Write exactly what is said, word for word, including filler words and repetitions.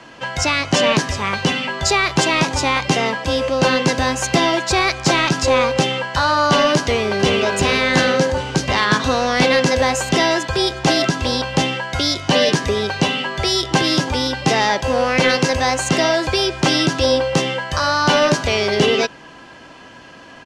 Chat, chat, chat. Chat, chat, chat. The people on the bus go chat, chat, chat. All through the town. The horn on the bus goes beep, beep, beep. Beep, beep, beep. Beep, beep, beep. The horn on the bus goes beep, beep, beep. All through the